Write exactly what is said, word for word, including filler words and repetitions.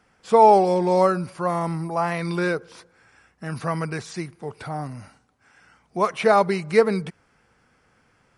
soul, O Lord, from lying lips and from a deceitful tongue. What shall be given to